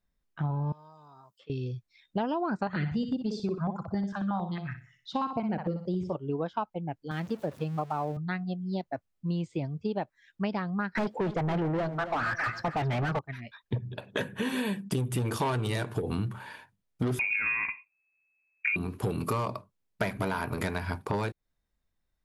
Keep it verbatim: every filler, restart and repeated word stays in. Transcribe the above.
อ๋อโอเคแล้วระหว่างสถานที่ที่ไปชิลเอาท์กับเพื่อนข้างนอกเนี่ยค่ะชอบเป็นแบบดนตรีสดหรือว่าชอบเป็นแบบร้านที่เปิดเพลงเบาๆนั่งเงียบๆแบบมีเสียงที่แบบไม่ดังมากให้คุยกันได้รู้เรื่องมากกว่าค่ะชอบแบบไหนมากกว่ากันเลยจริงๆข้อเนี้ยผมรู้สึกผมผมก็แปลกประหลาดเหมือนกันนะครับเพราะว่า